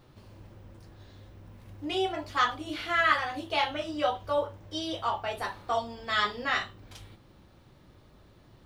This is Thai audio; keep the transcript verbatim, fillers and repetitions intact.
นี่มันครั้งที่ห้าแล้วนะที่แกไม่ยกเก้าอี้ออกไปจากตรงนั้นน่ะ